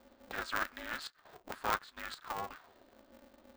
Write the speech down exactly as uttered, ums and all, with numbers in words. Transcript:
Deseret News, or Fox News called